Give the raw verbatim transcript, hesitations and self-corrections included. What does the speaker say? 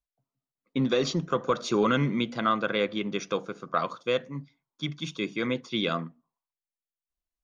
In welchen Proportionen miteinander reagierende Stoffe verbraucht werden, gibt die Stöchiometrie an.